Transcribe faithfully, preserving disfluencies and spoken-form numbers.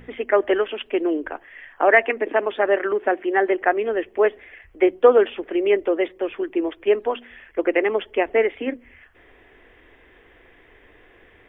y cautelosos que nunca. Ahora que empezamos a ver luz al final del camino, después de todo el sufrimiento de estos últimos tiempos, lo que tenemos que hacer es ir